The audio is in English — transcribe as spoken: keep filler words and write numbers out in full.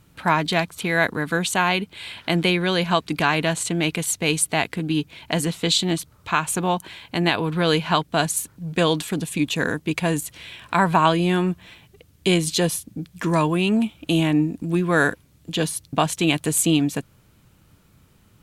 projects here at Riverside, and they really helped guide us to make a space that could be as efficient as possible and that would really help us build for the future, because our volume is just growing and we were just busting at the seams.